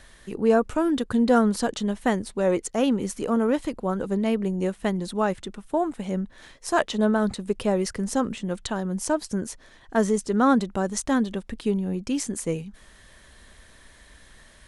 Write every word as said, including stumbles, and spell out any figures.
We are prone to condone such an offence where its aim is the honorific one of enabling the offender's wife to perform for him such an amount of vicarious consumption of time and substance as is demanded by the standard of pecuniary decency.